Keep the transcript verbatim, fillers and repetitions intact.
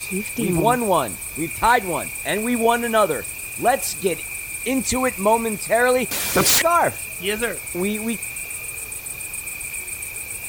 We've won one, we've tied one, and we won another. Let's get into it momentarily. Let's scarf. Yes, sir. We we.